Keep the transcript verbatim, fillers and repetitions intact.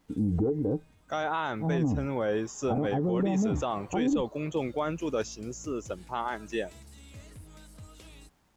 该案被称为是美国历史上最受公众关注的刑事审判案件。